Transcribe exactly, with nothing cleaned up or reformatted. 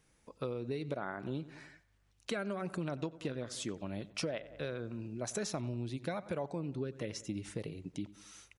eh, dei brani che hanno anche una doppia versione, cioè ehm, la stessa musica però con due testi differenti.